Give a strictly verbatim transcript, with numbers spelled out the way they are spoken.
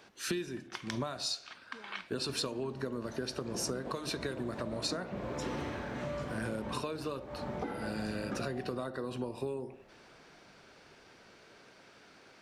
פיזית, ממש. יש אפשרות גם לבקש את הנושא, כל שכן אם אתה משה. בכל זאת, צריך להגיד תודה לקדוש ברוך הוא.